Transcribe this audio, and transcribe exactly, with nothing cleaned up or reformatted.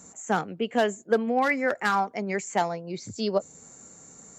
some, because the more you're out and you're selling, you see what